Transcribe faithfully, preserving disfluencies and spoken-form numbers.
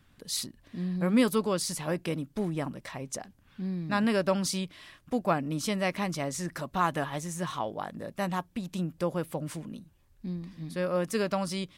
的事，嗯、而没有做过的事才会给你不一样的开展。嗯，那那个东西，不管你现在看起来是可怕的，还是是好玩的，但它必定都会丰富你。嗯嗯，所以呃，这个东西